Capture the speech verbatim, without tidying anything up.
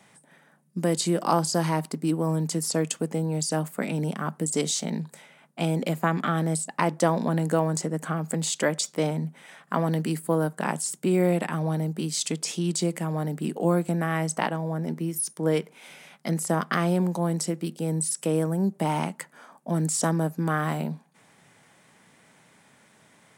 But you also have to be willing to search within yourself for any opposition. And if I'm honest, I don't want to go into the conference stretched thin. I want to be full of God's Spirit. I want to be strategic. I want to be organized. I don't want to be split. And so I am going to begin scaling back on some of my